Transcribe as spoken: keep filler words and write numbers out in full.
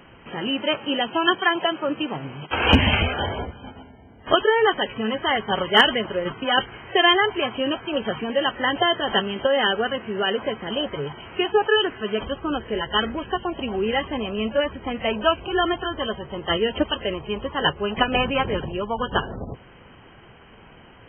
Salitre y la zona franca en Fontibón. Otra de las acciones a desarrollar dentro del C I A P será la ampliación y optimización de la planta de tratamiento de aguas residuales de Salitre, que es otro de los proyectos con los que la C A R busca contribuir al saneamiento de sesenta y dos kilómetros de los sesenta y ocho pertenecientes a la cuenca media del río Bogotá.